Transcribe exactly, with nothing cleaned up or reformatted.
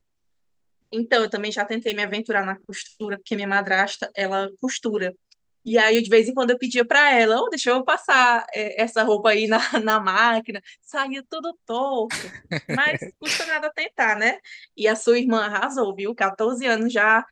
Então, eu também já tentei me aventurar na costura, porque minha madrasta, ela costura. E aí, de vez em quando, eu pedia para ela, oh, deixa eu passar eh, essa roupa aí na, na máquina. Saía tudo torto. Mas custa nada tentar, né? E a sua irmã arrasou, viu? quatorze anos já